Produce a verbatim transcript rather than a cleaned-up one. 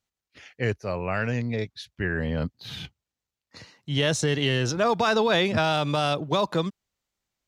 It's a learning experience. Yes, it is. No, by the way, um, uh, welcome